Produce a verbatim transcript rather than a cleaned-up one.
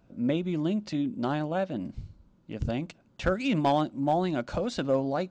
may be linked to nine eleven, you think? Turkey mauling, mauling a Kosovo like